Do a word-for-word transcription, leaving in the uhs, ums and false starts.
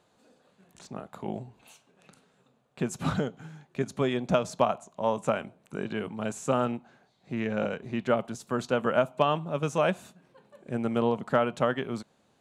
It's not cool. Kids put, kids put you in tough spots all the time. They do. My son, he uh, he dropped his first ever F-bomb of his life in the middle of a crowded Target. It was